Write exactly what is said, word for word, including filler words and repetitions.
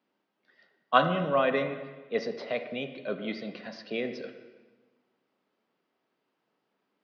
Onion writing is a technique of using cascades of